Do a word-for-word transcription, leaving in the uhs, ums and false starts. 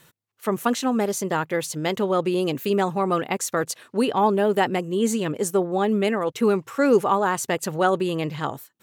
From functional medicine doctors to mental well-being and female hormone experts, we all know that magnesium is the one mineral to improve all aspects of well-being and health.